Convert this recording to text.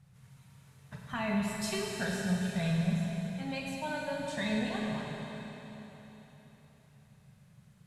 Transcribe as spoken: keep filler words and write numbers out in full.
hires two personal trainers, and makes one of them train the other one.